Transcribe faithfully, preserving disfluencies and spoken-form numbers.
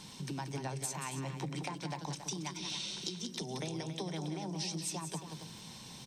di mal dell'Alzheimer, pubblicato da Cortina Editore. L'autore è un neuroscienziato